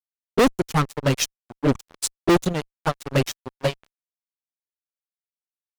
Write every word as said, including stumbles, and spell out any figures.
with the transformation of waters, alternate transformation of labor.